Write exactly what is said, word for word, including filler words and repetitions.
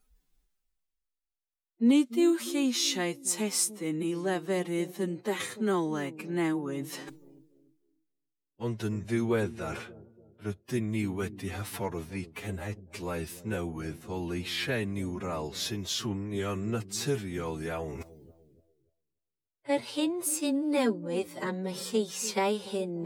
Nid yw lleisiau testun i leferydd yn dechnoleg newydd. Ond yn ddiweddar, rydyn ni wedi hyfforddi cenhedlaeth newydd o leisiau niwral sy'n swnio'n naturiol iawn. Yr hyn sy'n newydd am y lleisiau hyn